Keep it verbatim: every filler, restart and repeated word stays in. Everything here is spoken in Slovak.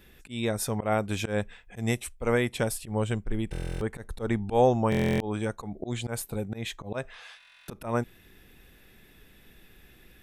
Ja som rád, že hneď v prvej časti môžem privítať človeka, ktorý bol mojím spolužiakom už na strednej škole. To talent